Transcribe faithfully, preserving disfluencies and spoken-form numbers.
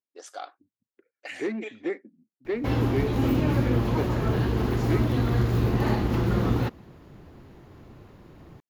ですか？電気、で、電気の電子なんですね。